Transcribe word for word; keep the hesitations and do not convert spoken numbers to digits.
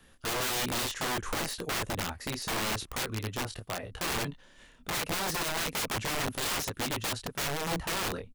I is true twist orthodoxy so as partly to justify a tyrant, but because I like up a German philosophy to justify him entirely.